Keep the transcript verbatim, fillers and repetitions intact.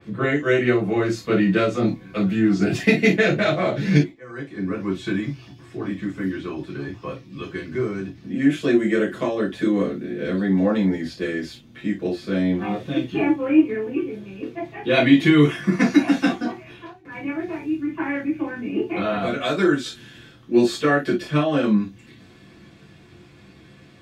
Great radio voice, but he doesn't abuse it. You know? Eric in Redwood City, forty-two fingers old today, but looking good. Usually we get a call or two uh, every morning these days, people saying, oh, thank you. I can't believe you're leaving me. Yeah, me too. I never thought you'd retire before me. Uh, but others will start to tell him,